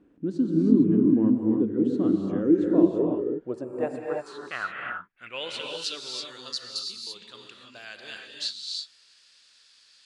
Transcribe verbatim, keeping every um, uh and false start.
Missus Moon informed me that her son, Jerry's father, was a desperate scammer, and also several of her husband's people had come to bad ends.